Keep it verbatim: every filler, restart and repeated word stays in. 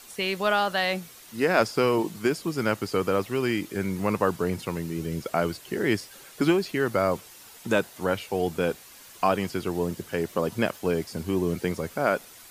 See, what are they? Yeah, so this was an episode that I was really, in one of our brainstorming meetings, I was curious, because we always hear about that threshold that audiences are willing to pay for like Netflix and Hulu and things like that.